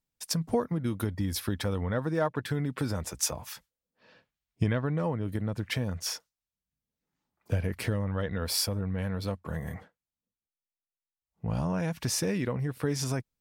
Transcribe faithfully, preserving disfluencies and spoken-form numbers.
It's important we do good deeds for each other whenever the opportunity presents itself. You never know when you'll get another chance. That hit Carolyn right in her Southern manners upbringing. Well, I have to say, you don't hear phrases like